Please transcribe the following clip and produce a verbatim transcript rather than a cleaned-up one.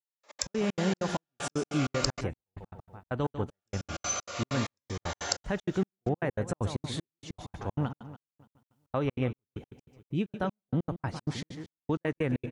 留言人有好几次预约他剪头发，他都不在店里。一问才知道，他去跟国外的造型师学化妆了。陶妍妍一个当红的发型师不在店里